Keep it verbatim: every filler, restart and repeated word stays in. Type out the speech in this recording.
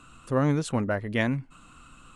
Throwing this one back again.